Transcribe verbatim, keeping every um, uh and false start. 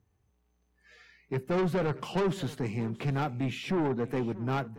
If those that are closest to him cannot be sure that they would not